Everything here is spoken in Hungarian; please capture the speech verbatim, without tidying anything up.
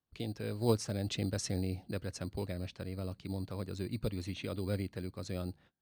Ként volt szerencsém beszélni Debrecen polgármesterével, aki mondta, hogy az ő iparűzési adóbevételük az olyan